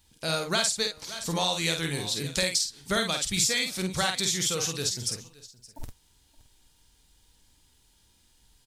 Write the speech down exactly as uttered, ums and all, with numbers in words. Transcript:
uh, respite from all the other news. And thanks very much. Be safe and practice your social distancing.